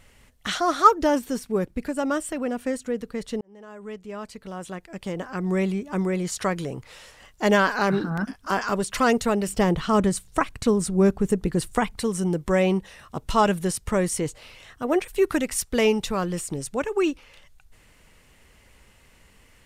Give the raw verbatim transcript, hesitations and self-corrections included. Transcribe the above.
How how does this work? Because I must say, when I first read the question and then I read the article, I was like, okay, no, I'm really I'm really struggling. And I, um, uh-huh. I, I was trying to understand, how does fractals work with it? Because fractals in the brain are part of this process. I wonder if you could explain to our listeners, what are we...